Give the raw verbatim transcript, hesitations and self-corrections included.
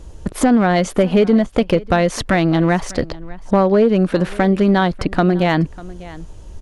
At sunrise they hid in a thicket by a spring and rested, while waiting for the friendly night to come again.